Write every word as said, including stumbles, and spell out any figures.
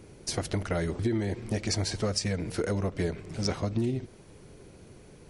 w tym kraju. Wiemy, jakie są sytuacje w Europie Zachodniej.